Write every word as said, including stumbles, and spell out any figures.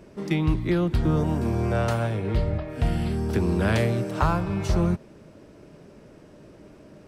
Tình yêu thương Ngài từng ngày tháng trôi